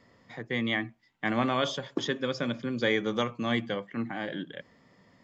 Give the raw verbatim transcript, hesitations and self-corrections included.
ناحيتين يعني يعني وانا ارشح بشده مثلا فيلم زي ذا دارك نايت او فيلم